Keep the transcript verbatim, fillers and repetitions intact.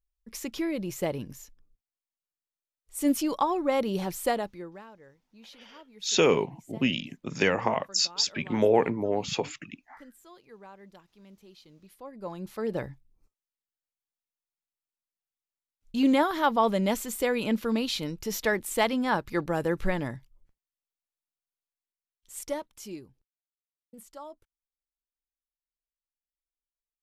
Security settings. Since you already have set up your router, you should have your So, we, their hearts, speak more and more softly. Consult your router documentation before going further. You now have all the necessary information to start setting up your Brother printer. Step two. Install